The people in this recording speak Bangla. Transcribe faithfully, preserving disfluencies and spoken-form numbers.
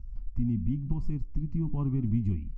তিনি বিগ বসের তৃতীয় পর্বের বিজয়ী।